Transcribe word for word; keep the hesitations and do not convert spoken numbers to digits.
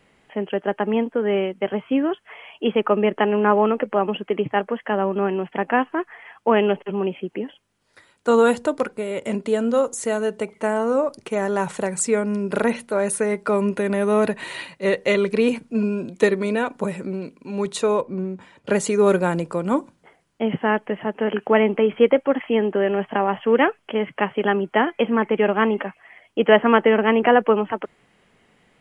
centro de tratamiento de, de residuos y se conviertan en un abono que podamos utilizar pues cada uno en nuestra casa o en nuestros municipios. Todo esto porque entiendo se ha detectado que a la fracción resto, a ese contenedor, el, el gris, mm, termina pues mucho mm, residuo orgánico, ¿no? Exacto, exacto. El cuarenta y siete por ciento de nuestra basura, que es casi la mitad, es materia orgánica. Y toda esa materia orgánica la podemos aprovechar